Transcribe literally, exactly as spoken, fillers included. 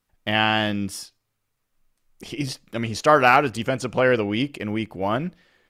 And he's, I mean, he started out as defensive player of the week in week one.